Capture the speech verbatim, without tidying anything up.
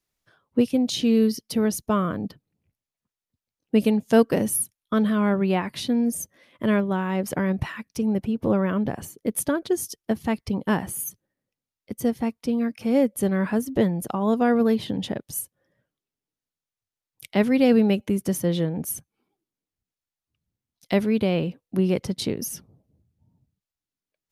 we can choose to respond. We can focus on how our reactions and our lives are impacting the people around us. It's not just affecting us. It's affecting our kids and our husbands, all of our relationships. Every day we make these decisions. Every day we get to choose.